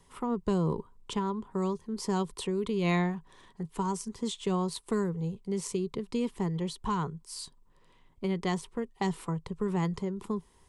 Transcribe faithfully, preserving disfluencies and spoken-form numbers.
From a bow, Cham hurled himself through the air and fastened his jaws firmly in the seat of the offender's pants, in a desperate effort to prevent him from